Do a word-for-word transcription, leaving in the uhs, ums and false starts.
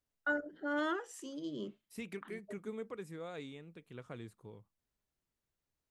Ajá, sí. Sí, creo que, creo que me pareció ahí en Tequila, Jalisco.